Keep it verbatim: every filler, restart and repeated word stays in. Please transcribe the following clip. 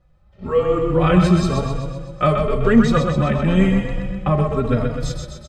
Road rises up, uh, brings up my name out of the depths.